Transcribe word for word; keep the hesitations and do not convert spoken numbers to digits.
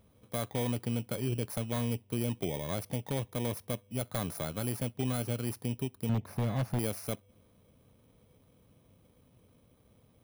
kolmekymmentäyhdeksän vangittujen puolalaisten kohtalosta ja kansainvälisen Punaisen Ristin tutkimuksia asiassa